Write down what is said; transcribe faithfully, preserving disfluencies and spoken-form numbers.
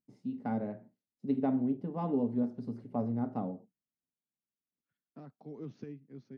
Sim, cara, você tem que dar muito valor, viu, às pessoas que fazem Natal. Ah, co- eu sei, eu sei.